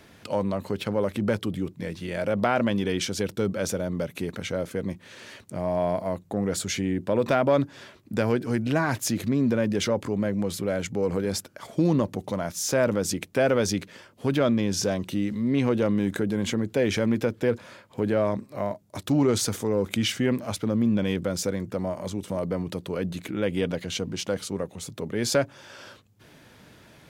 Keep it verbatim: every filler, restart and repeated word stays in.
annak, hogyha valaki be tud jutni egy ilyenre, bármennyire is azért több ezer ember képes elférni a, a kongresszusi palotában, de hogy, hogy látszik minden egyes apró megmozdulásból, hogy ezt hónapokon át szervezik, tervezik, hogyan nézzen ki, mi hogyan működjön, és amit te is említettél, hogy a, a, a túl összefoglaló kisfilm, az például minden évben szerintem az útvonal bemutató egyik legérdekesebb és legszórakoztatóbb része.